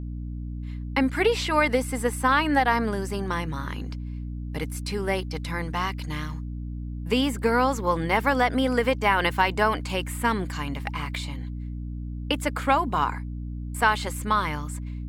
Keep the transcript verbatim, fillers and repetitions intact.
I'm pretty sure this is a sign that I'm losing my mind, but it's too late to turn back now. These girls will never let me live it down if I don't take some kind of action. It's a crowbar. Sasha smiles,